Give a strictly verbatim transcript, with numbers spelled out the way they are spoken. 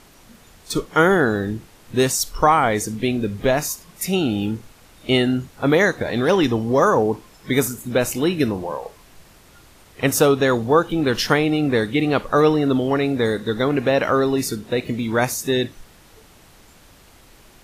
to earn this prize of being the best team in America and really the world, because it's the best league in the world. And so they're working, they're training, they're getting up early in the morning, they're they're going to bed early so that they can be rested.